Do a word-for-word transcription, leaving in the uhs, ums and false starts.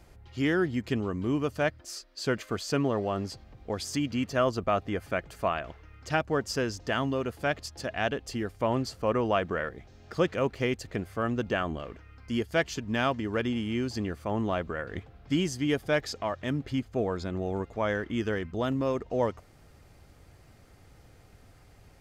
Here you can remove effects, search for similar ones, or see details about the effect file. Tap where it says Download Effect to add it to your phone's photo library. Click OK to confirm the download. The effect should now be ready to use in your phone library. These V F X are M P fours and will require either a blend mode or a